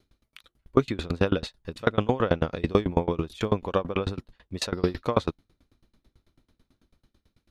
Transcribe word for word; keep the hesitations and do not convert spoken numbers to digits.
Põhjus on selles, et väga noorena ei toimu evolutsioon korrapäraselt, mis aga võib kaasa